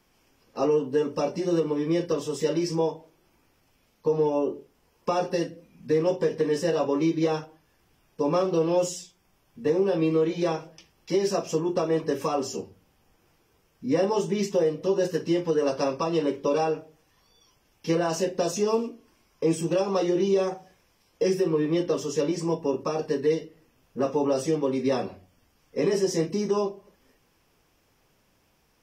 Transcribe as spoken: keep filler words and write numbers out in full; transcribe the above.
a los del Partido del Movimiento al Socialismo como parte de no pertenecer a Bolivia, tomándonos de una minoría que es absolutamente falso. Ya hemos visto en todo este tiempo de la campaña electoral que la aceptación en su gran mayoría es del movimiento al socialismo por parte de la población boliviana. En ese sentido,